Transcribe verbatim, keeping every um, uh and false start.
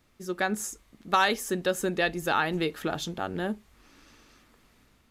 die so ganz weich sind, das sind ja diese Einwegflaschen dann, ne?